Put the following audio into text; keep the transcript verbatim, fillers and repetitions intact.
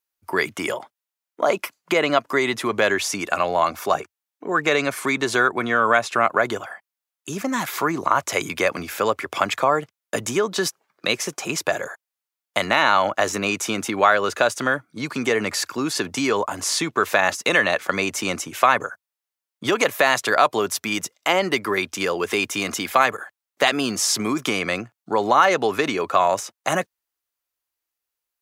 great deal. Like getting upgraded to a better seat on a long flight, or getting a free dessert when you're a restaurant regular. Even that free latte you get when you fill up your punch card, a deal just makes it taste better. And now, as an A T and T Wireless customer, you can get an exclusive deal on super fast internet from A T and T Fiber. You'll get faster upload speeds and a great deal with A T and T Fiber. That means smooth gaming, reliable video calls, and a